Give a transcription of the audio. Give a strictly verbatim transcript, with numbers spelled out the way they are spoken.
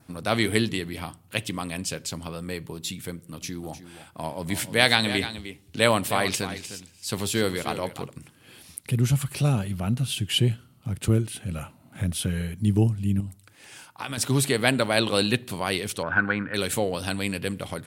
Og der er vi jo heldige, at vi har rigtig mange ansatte, som har været med i både ti, femten og tyve år. Og, og vi, hver gang vi, vi laver en fejl, så, så forsøger vi at rette op på den. Kan du så forklare Evanders succes aktuelt, eller hans øh, niveau lige nu? Ej, man skal huske, at Evander var allerede lidt på vej efter, han var en, eller i foråret, han var en af dem, der holdt